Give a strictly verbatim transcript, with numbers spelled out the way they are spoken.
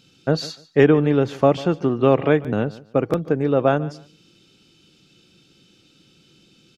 Era unir les forces dels dos regnes per contenir l'avanç